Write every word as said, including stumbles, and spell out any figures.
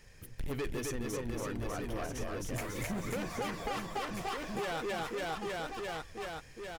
Pivot this into a porn podcast. Yeah, yeah, yeah, yeah, yeah, yeah, yeah.